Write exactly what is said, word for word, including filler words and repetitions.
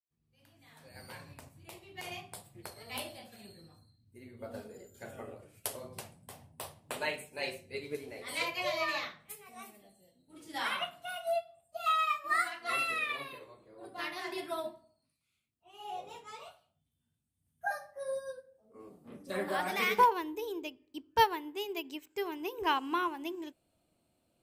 திருப்பி பாரு கை கட் பண்ணி விடுமா திருப்பி பார்த்தது கட் பண்ணலாம் okay nice nice very very nice நல்லா இருக்கா இல்லையா புடிச்சதா ஓகே ஓகே ஓகே பாடு அதி ரோ ஏ பாரு குக்கு இப்போ வந்து இந்த இப்போ வந்து இந்த gift வந்து எங்க அம்மா வந்து எங்களுக்கு